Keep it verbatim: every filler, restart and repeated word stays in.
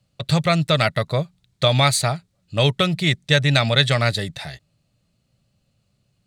ପଥପ୍ରାନ୍ତ ନାଟକ, ତମାସା, ନୌଟଙ୍କି ଇତ୍ୟାଦି ନାମରେ ଜଣାଯାଇଥାଏ ।